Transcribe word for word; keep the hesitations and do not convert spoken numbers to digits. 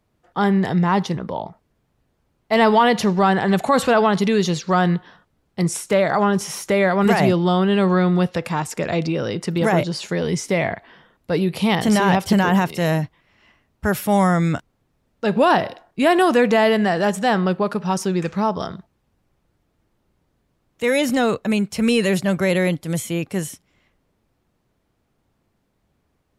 unimaginable. And I wanted to run. And of course, what I wanted to do is just run and stare. I wanted to stare. I wanted right. to be alone in a room with the casket, ideally, to be able right. to just freely stare. But you can't. To so not, you have to, to not have to perform. Like what? Yeah, no, they're dead and that, that's them. Like what could possibly be the problem? There is no, I mean, to me, there's no greater intimacy because